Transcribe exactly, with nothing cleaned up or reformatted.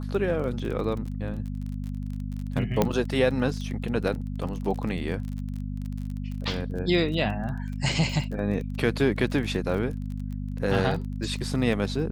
mantıklıdır ya bence adam yani. Yani Hı hı. domuz eti yenmez çünkü neden? Domuz bokunu yiyor. Ee, Yo- Ya. yani kötü kötü bir şey tabii. Ee, Aha. dışkısını yemesi